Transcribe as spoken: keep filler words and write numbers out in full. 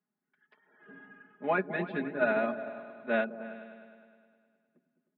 My wife mentioned uh, that